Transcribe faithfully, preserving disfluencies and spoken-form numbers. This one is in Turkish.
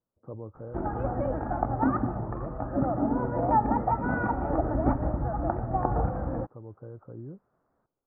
tabakaya. Tabakaya kayıyor.